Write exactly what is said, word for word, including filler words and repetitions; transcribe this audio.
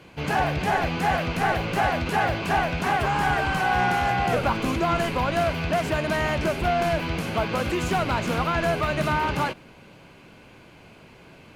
Et partout dans les banlieues, les jeunes mettent le feu. Ras-le-bol du chômage, ras-le-bol des matraques.